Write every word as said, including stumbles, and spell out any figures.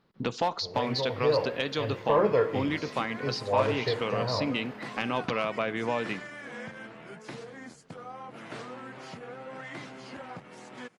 The fox pounced across the edge of the pond, only to find a safari explorer singing an opera by Vivaldi.